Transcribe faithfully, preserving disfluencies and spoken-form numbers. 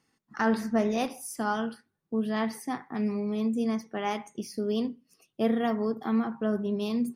Els ballets sols usar-se en moments inesperats i sovint és rebut amb aplaudiments